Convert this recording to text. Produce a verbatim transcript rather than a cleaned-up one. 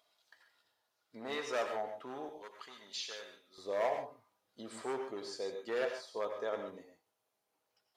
Mais avant tout, reprit Michel Zorn, il faut que cette guerre soit terminée.